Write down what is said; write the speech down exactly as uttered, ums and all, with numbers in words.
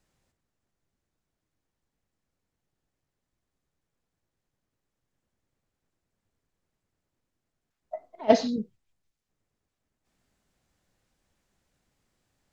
Acho